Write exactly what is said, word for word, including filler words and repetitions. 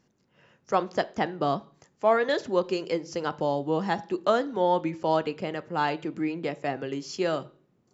from September foreigners working in Singapore will have to earn more before they can apply to bring their families here